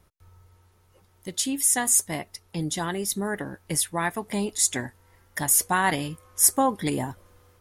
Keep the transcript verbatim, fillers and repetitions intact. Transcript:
The chief suspect in Johnny's murder is rival gangster Gaspare Spoglia.